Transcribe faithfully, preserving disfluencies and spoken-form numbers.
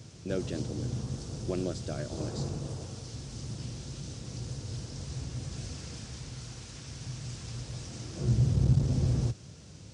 No, gentlemen. One must die honest.